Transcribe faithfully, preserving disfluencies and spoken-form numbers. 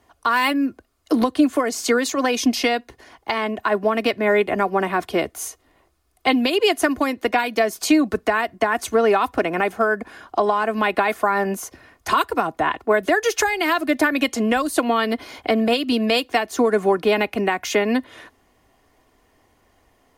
I'm looking for a serious relationship and I want to get married and I want to have kids. And maybe at some point the guy does too, but that that's really off-putting. And I've heard a lot of my guy friends talk about that, where they're just trying to have a good time and get to know someone and maybe make that sort of organic connection.